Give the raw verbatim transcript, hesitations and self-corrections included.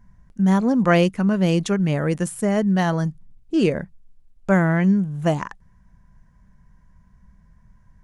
Madeline Bray come of age or marry the said Madeline. Here, burn that.